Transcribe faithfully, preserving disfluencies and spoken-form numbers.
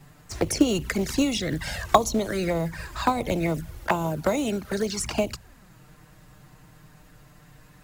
fatigue, confusion. Ultimately, your heart and your uh, brain really just can't